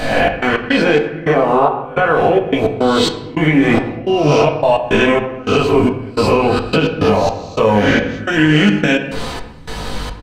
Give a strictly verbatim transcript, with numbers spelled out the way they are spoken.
And the reason you know, better hoping for is moving the whole up in this would be a little additional. So you're using it.